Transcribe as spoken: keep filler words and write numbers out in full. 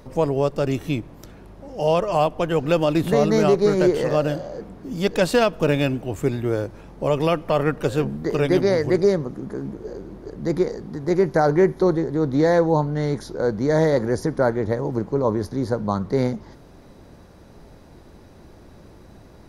फल हुआ तारीखी और आपका जो अगले माली साल में आपने टैक्स लगाने, ये कैसे आप करेंगे इनको फिल जो है, और अगला टारगेट कैसे करेंगे? देखिए देखिए देखिए टारगेट तो जो दिया है वो हमने एक दिया है, एग्रेसिव टारगेट है वो, बिल्कुल ऑब्वियसली सब मानते हैं।